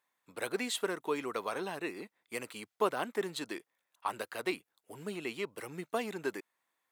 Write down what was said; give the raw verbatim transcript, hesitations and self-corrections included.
பிரகதீஸ்வரர் கோயிலோட வரலாறு எனக்கு இப்பதான் தெரிஞ்சது. அந்த கதை உண்மையிலேயே பிரமிப்பா இருந்தது.